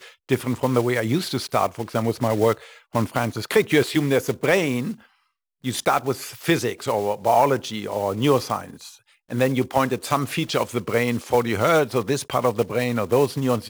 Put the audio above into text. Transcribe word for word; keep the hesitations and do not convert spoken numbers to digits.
different from the way I used to start, for example, with my work on Francis Crick. You assume there's a brain, you start with physics or biology or neuroscience, and then you point at some feature of the brain, forty hertz, or this part of the brain, or those neurons.